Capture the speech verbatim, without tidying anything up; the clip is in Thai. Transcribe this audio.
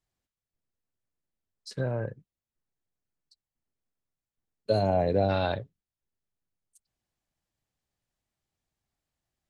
ใช่ได้ได้